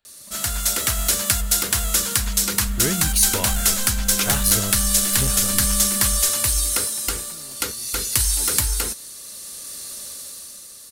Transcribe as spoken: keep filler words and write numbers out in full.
Remix by Shahzad Tehran.